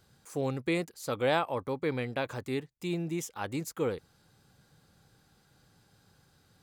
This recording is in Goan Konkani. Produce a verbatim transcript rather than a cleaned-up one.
फोनपे त सगळ्या ऑटो पेमेंटां खातीर तीन दीस आदींच कऴय.